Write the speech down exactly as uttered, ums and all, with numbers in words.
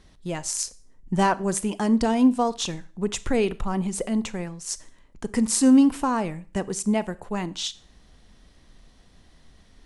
Yes, that was the undying vulture which preyed upon his entrails, the consuming fire that was never quenched.